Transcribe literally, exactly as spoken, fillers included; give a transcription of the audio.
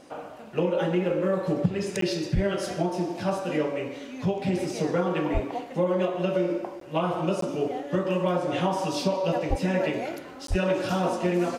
Lord, I need a miracle. Police stations, parents wanting custody of me, court cases surrounding me, growing up living life miserable, burglarizing houses, shoplifting, tagging, stealing cars, getting up